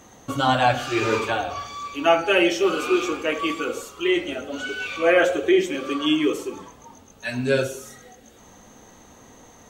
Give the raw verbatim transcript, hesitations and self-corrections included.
It's not actually her child. Иногда Ешода слышал какие-то сплетни о том, что говорят, что Кришна это не ее сын. And this